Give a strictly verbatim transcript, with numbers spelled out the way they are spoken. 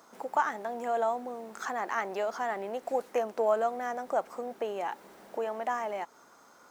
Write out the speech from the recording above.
กูก็อ่านตั้งเยอะแล้วมึงขนาดอ่านเยอะขนาดนี้นี่กูเตรียมตัวเรื่องหน้าตั้งเกือบครึ่งปีอะกูยังไม่ได้เลยอะ